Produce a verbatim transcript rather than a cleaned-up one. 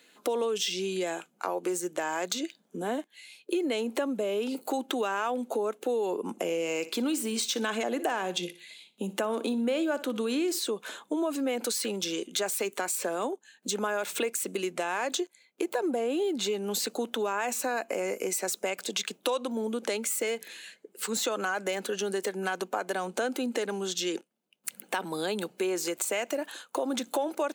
apologia à obesidade, né? E nem também cultuar um corpo é, que não existe na realidade. Então, em meio a tudo isso, um movimento, sim, de, de aceitação, de maior flexibilidade e também de não se cultuar essa, esse aspecto de que todo mundo tem que ser, funcionar dentro de um determinado padrão, tanto em termos de tamanho, peso, etcétera, como de comportamento